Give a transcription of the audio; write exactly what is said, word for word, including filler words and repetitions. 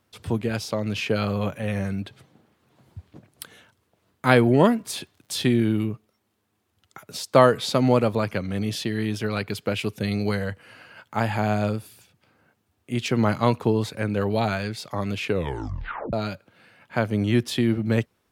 multiple guests on the show, and I want to start somewhat of like a mini series or like a special thing where I have each of my uncles and their wives on the show. Uh, having you two make